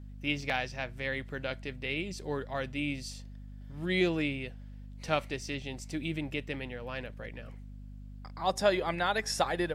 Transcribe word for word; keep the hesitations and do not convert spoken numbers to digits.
these guys have very productive days, or are these really tough decisions to even get them in your lineup right now? I'll tell you, I'm not excited